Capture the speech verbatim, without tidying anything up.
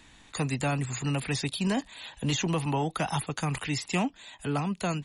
Kandida ny vovonana firaisan-kina ny sombavim-bahoaka afaka Andro Christian lamtany